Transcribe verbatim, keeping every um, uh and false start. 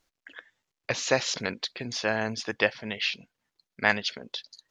Assessment concerns the definition, management,